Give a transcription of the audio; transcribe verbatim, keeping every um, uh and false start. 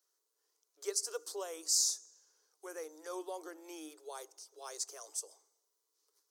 gets to the place where they no longer need wise counsel.